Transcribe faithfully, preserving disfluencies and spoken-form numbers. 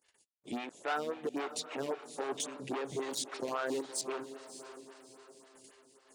He found it helpful to give his clients